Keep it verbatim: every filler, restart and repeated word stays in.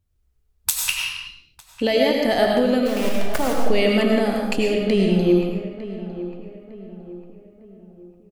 Layata abula ka okwee manok ki odi i nyim.